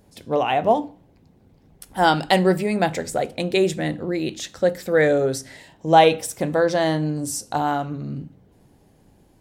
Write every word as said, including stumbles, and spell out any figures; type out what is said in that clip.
reliable. Um, and reviewing metrics like engagement, reach, click-throughs, likes, conversions, um,